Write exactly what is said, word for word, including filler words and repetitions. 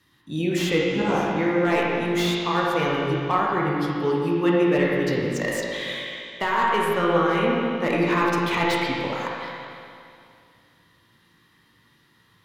You should yeah, you're right, you sh are failing, you are hurting people, you would be better if you didn't exist. That is the line that you have to catch people at.